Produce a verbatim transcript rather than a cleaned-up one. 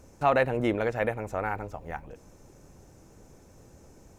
เข้าได้ทั้งยิมแล้วก็ใช้ได้ทั้งซาวน่าทั้งสองอย่างเลย